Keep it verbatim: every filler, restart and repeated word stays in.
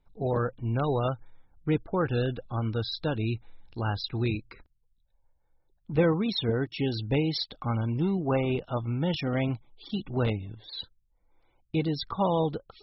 or NOAA, reported on the study last week. Their research is based on a new way of measuring heat waves. It is called